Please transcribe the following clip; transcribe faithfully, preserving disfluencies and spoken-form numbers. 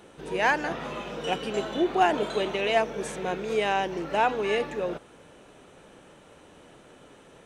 Tiana, lakini kubwa ni kuendelea kusimamia nidhamu yetu ya